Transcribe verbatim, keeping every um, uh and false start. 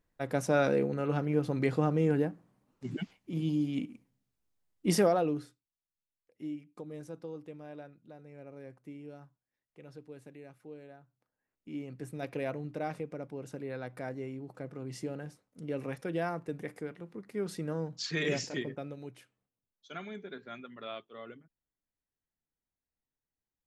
la casa de uno de los amigos, son viejos amigos ya, Ujú. y, y se va la luz. Y comienza todo el tema de la, la nevera radioactiva, que no se puede salir afuera. Y empiezan a crear un traje para poder salir a la calle y buscar provisiones. Y el resto ya tendrías que verlo porque o si no, te voy Sí, a estar sí. contando mucho. Suena muy interesante, en verdad. Probablemente